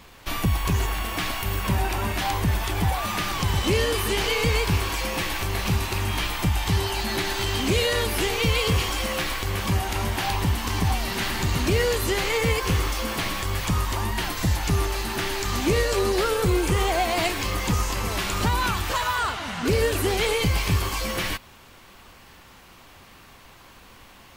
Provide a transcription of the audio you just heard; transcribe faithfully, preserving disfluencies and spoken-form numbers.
Music, music, music, music. Come on, come on, music.